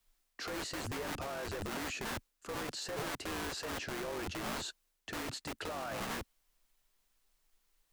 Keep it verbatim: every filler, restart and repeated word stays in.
traces the empire's evolution from its seventeenth century origins to its decline.